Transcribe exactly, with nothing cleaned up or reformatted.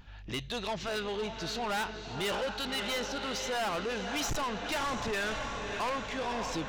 Les deux grands favorites sont là, mais retenez bien ce dossard, le huit cent quarante et un, en l'occurrence